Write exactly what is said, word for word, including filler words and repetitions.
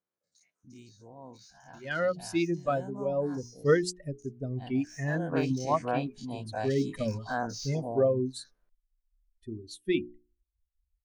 The Arab seated by the well looked first at the donkey and then walking its gray color, half rose to his feet.